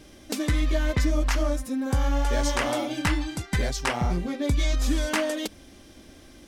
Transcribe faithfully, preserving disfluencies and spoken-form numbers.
Then you got your choice tonight. That's right. That's right. And when they get you ready.